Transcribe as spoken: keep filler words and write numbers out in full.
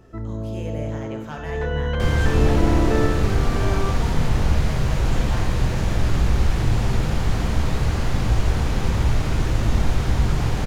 โอเคเลยค่ะ เดี๋ยวคราวหน้ายังมา